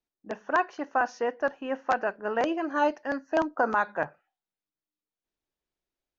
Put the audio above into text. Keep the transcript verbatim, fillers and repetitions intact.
De fraksjefoarsitter hie foar de gelegenheid in filmke makke.